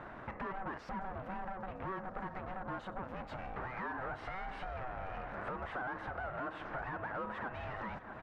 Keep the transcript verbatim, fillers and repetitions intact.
Caio Marcelo Oliveira, obrigado por atender o nosso convite. Obrigado a você, senhor. Vamos falar sobre o nosso programa Novos Caminhos, hein?